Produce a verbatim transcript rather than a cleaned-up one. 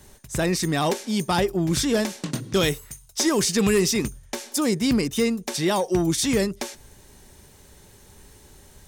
三十秒一百五十元，对，就是这么任性，最低每天只要五十元。